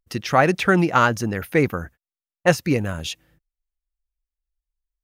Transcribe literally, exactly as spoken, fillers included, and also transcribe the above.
to try to turn the odds in their favor. Espionage.